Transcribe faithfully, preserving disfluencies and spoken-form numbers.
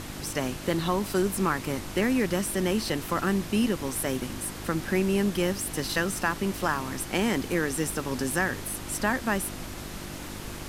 Day than Whole Foods Market. They're your destination for unbeatable savings. From premium gifts to show-stopping flowers and irresistible desserts. Start by